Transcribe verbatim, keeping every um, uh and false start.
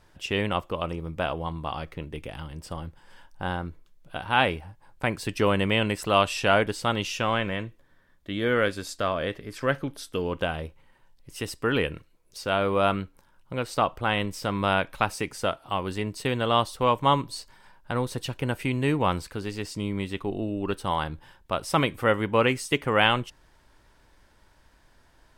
tune. I've got an even better one, but I couldn't dig it out in time. Um, but hey, thanks for joining me on this last show. The sun is shining. The Euros have started. It's record store day. It's just brilliant. So um, I'm going to start playing some uh, classics that I was into in the last twelve months, and also chucking a few new ones, because there's just new music all the time. But something for everybody. Stick around.